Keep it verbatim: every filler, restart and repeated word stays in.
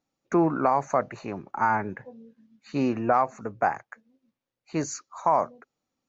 to laugh at him, and he laughed back. His heart